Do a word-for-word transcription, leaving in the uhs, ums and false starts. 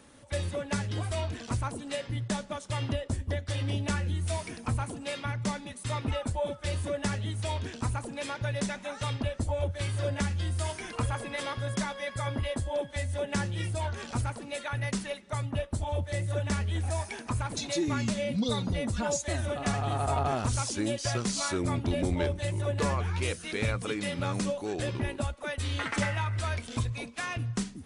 Professionnels, ils sont assassinés, Peter Tosh comme des, des criminels. Ils sont assassinés, Malcolm X comme des professionnels. Ils sont assassinés, Martin Luther King comme des professionnels. Ils sont assassinés, Marcus Garvey comme des professionnels. Ils sont assassinés, Garnet Hill comme des professionnels. Ils sont assassinés, Patrick comme des professionnels. Ah, sensação do momento. Toque é pedra e não couro.